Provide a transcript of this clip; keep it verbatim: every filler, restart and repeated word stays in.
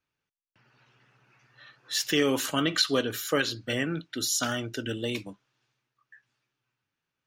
Stereophonics were the first band to sign to the label.